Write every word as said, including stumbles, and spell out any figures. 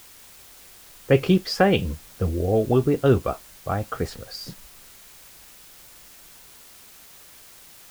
They keep saying the war will be over by Christmas.